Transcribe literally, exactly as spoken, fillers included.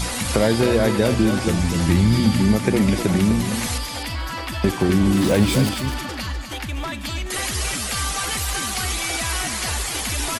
traz a ideia deles, é bem, bem materialista, bem... Depois, a gente...